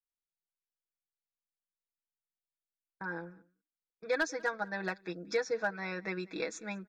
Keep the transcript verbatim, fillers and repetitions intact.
Ah, yo no soy tan fan de Blackpink, yo soy fan de, de B T S, me,